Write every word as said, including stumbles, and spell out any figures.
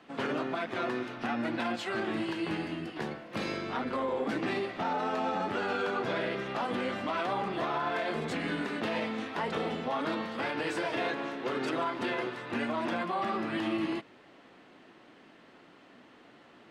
Fill up my cup, happen naturally. I'm going the other way. I'll live my own life today. I don't wanna plan days ahead. Work till I'm dead, live on memory.